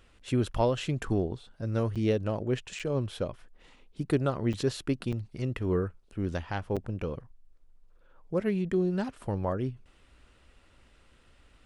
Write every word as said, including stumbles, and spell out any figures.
She was polishing tools, and though he had not wished to show himself, he could not resist speaking into her through the half-open door. "What are you doing that for, Marty?"